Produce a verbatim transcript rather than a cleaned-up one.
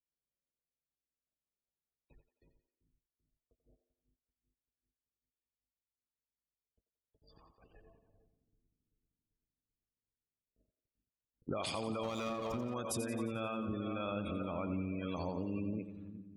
لا حول ولا قوة إلا بالله العلي العظيم.